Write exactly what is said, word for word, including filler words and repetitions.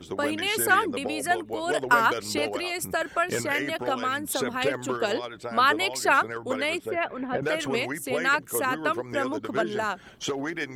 पहिनेसँ division core आ क्षेत्रीय स्तर पर सैन्य कमान सम्हारि चुकल मानेकशॉ उन्नैस सए उनहत्तरि मे सेनाक सातम प्रमुख बनलाह।